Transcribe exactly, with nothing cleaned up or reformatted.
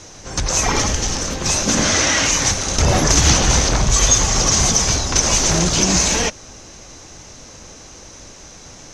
Blue team's turret